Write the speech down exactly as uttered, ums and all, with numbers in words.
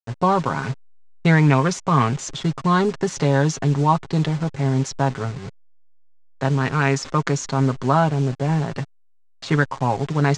Barbara. Hearing no response, she climbed the stairs and walked into her parents' bedroom. Then my eyes focused on the blood on the bed. She recalled when I